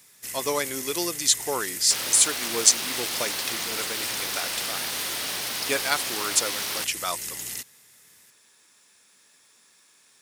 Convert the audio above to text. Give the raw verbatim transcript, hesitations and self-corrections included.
Although I knew little of these quarries, it certainly was an evil plight to take note of anything at that time. Yet afterwards I learned much about them.